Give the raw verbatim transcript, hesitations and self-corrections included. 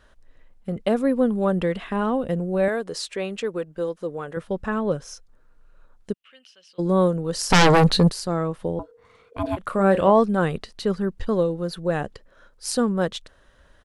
and everyone wondered how and where the stranger would build the wonderful palace. The princess alone was silent and sorrowful, and had cried all night till her pillow was wet, so much